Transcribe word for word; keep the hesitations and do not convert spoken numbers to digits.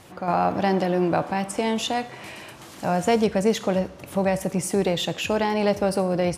Rendelünk be a páciensek. Az egyik az iskolafogászati szűrések során, illetve az óvodai